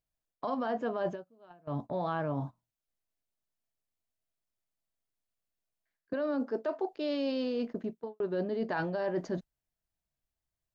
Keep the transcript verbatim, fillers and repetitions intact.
어, 맞아, 맞아. 그거 알아. 어, 알아. 그러면 그 떡볶이 그 비법을 며느리도 안 가르쳐